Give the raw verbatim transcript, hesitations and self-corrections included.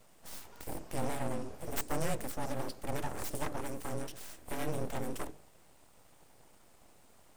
pioneros en España y que fue de los primeros hace ya cuarenta años en implementar